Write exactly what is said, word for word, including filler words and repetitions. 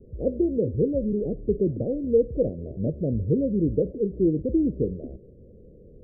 අදම හෙළවිරු ඇප් එක ඩවුන්ලෝඩ් කරන්න. නැත්නම් හෙළවිරු.lk එකට පිවිසෙන්න.